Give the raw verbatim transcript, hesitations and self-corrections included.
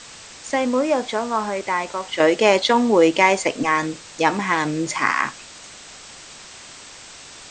細妹約咗我去大角咀嘅中匯街食晏飲下午茶。